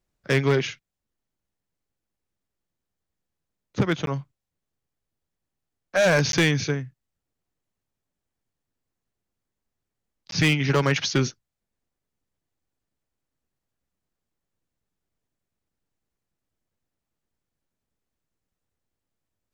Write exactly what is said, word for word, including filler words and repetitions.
Em inglês. Sabia disso ou não? É, sim, sim. Sim, geralmente precisa.